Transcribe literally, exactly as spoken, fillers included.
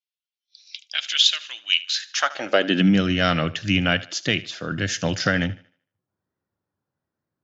After several weeks, Truck invited Emiliano to the United States for additional training.